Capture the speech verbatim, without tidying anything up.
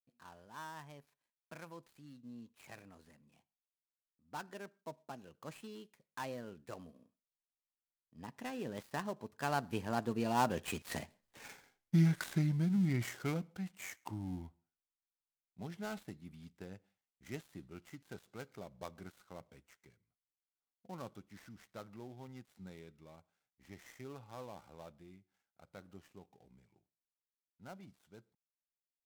a láhev prvotřídní černozemě. Bagr popadl košík a jel domů. Na kraji lesa ho potkala vyhladovělá vlčice. Jak se jmenuješ, chlapečku? Možná se divíte, že si vlčice spletla Bagr s chlapečkem. Ona totiž už tak dlouho nic nejedla, že šilhala hlady a tak došlo k omylu. Navíc ve